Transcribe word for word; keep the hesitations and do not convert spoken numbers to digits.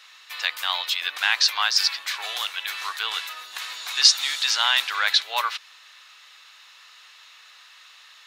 technology that maximizes control and maneuverability. This new design directs water